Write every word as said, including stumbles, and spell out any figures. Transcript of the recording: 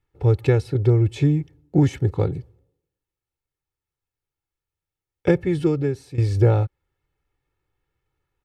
پادکست داروچی گوش میکنید. اپیزود سیزده.